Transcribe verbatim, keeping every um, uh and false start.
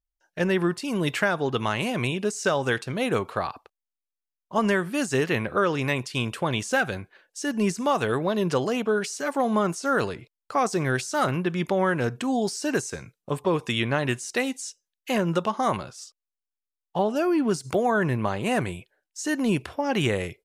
and they routinely traveled to Miami to sell their tomato crop. On their visit in early nineteen twenty-seven, Sydney's mother went into labor several months early, causing her son to be born a dual citizen of both the United States and the Bahamas. Although he was born in Miami, Sidney Poitier